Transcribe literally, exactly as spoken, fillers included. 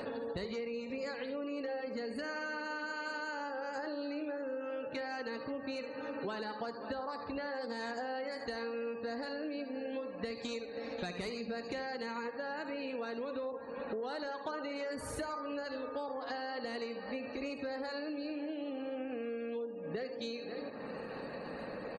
تجري بأعيننا جزاء لمن كان كفر ولقد تركناها آية فهل من مدكر فكيف كان عذابي ونذر ولقد يسرنا القرآن للذكر فهل من مدكر